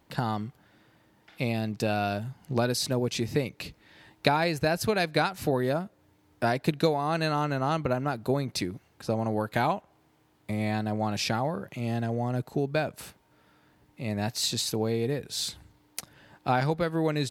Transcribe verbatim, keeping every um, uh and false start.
com and uh, let us know what you think. Guys, that's what I've got for you. I could go on and on and on, but I'm not going to because I want to work out and I want to shower and I want a cool bev. And that's just the way it is. I hope everyone is